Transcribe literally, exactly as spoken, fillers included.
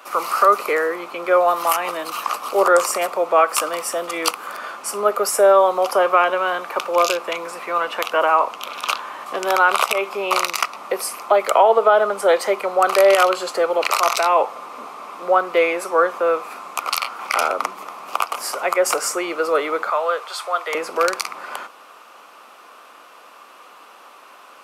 From ProCare, you can go online and order a sample box, and they send you some Liquicell, a multivitamin, and a couple other things if you want to check that out. And then I'm taking, it's like all the vitamins that I take in one day, I was just able to pop out one day's worth of, um, I guess a sleeve is what you would call it, just one day's worth.